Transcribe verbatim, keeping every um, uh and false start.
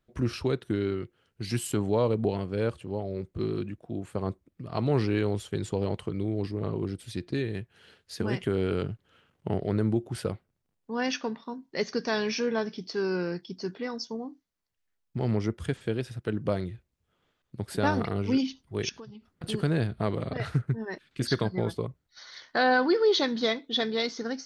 plus chouette que juste se voir et boire un verre, tu vois. On peut du coup faire un... à manger, on se fait une soirée entre nous, on joue à- aux jeux de société. Et c'est vrai Ouais. que on, on aime beaucoup ça. Ouais, je comprends. Est-ce que tu as un jeu là qui te, qui te plaît en ce moment? Moi, mon jeu préféré, ça s'appelle Bang. Donc c'est un, Bang, un jeu. oui, Oui. je connais. Ah, tu Mm. connais? Ah bah, Ouais, ouais, ouais, qu'est-ce que je t'en connais, ouais. penses, toi? Euh, oui, oui, j'aime bien, j'aime bien. Et c'est vrai que